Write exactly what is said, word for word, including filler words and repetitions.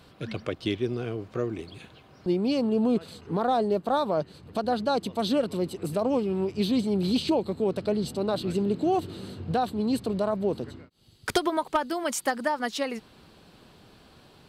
Это потерянное управление. Имеем ли мы моральное право подождать и пожертвовать здоровьем и жизнью еще какого-то количества наших земляков, дав министру доработать? Кто бы мог подумать тогда в начале...